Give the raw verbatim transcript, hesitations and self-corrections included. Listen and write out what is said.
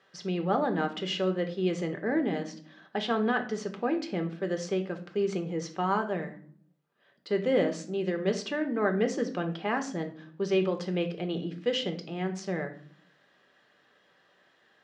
me well enough to show that he is in earnest, I shall not disappoint him for the sake of pleasing his father." To this neither Mister nor Missus Boncassen was able to make any efficient answer.